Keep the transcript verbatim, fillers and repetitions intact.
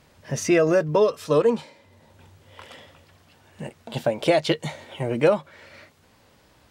I see a lead bullet floating. If I can catch it, here we go.